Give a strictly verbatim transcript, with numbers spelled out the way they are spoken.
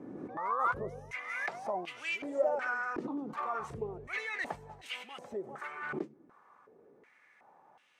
Maracus sound. Weird. Charismatic. Massive.